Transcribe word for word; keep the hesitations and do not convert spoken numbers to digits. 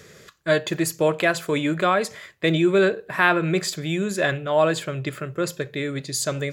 uh, to this podcast for you guys, then you will have a mixed views and knowledge from different perspectives, which is something